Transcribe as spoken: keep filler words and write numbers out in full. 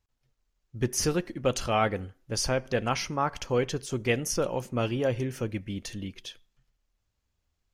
Bezirk übertragen, weshalb der Naschmarkt heute zur Gänze auf Mariahilfer-Gebiet liegt.